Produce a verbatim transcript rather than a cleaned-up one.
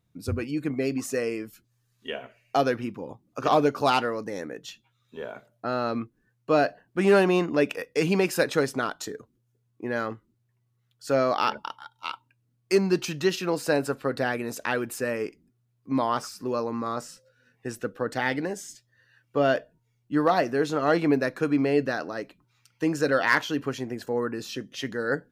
So, but you can maybe save yeah other people, yeah. other collateral damage. Yeah. Um, but but you know what I mean? Like he makes that choice not to, you know. So yeah. I, I, in the traditional sense of protagonist, I would say Moss, Llewellyn Moss, is the protagonist. But you're right. There's an argument that could be made that like things that are actually pushing things forward is Sh- Shigur.